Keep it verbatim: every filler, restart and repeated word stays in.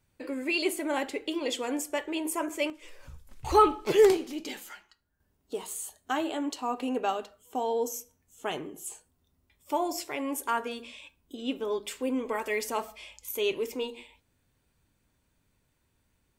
look really similar to English ones, but mean something completely different. Yes, I am talking about false friends. False friends are the evil twin brothers of, say it with me,